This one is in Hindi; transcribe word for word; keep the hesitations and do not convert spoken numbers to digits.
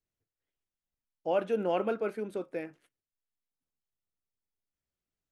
और जो नॉर्मल परफ्यूम्स होते हैं